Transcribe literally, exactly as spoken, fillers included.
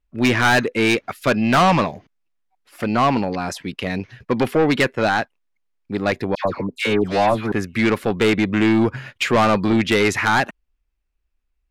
we had a phenomenal, phenomenal last weekend. But before we get to that, we'd like to welcome A. Waz with his beautiful baby blue Toronto Blue Jays hat.